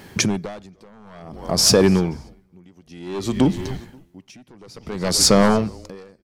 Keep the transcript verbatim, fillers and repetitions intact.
Continuidade, então, a, a série no, no livro de Êxodo. O título dessa pregação é